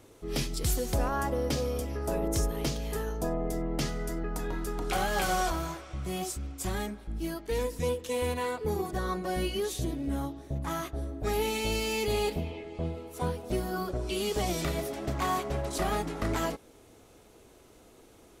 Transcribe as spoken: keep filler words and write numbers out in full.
Just the thought of it hurts like hell. Oh, this time you've been thinking I moved on, but you should know I waited for you. Even if I tried, I